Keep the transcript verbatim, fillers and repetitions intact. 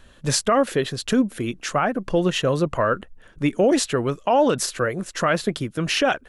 The starfish's tube feet try to pull the shells apart. The oyster, with all its strength, tries to keep them shut.